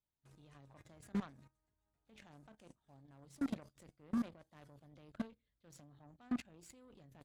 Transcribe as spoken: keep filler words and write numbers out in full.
以下國際新聞：一場北極寒流星期六席捲美國大部分地區，造成航班取消，引發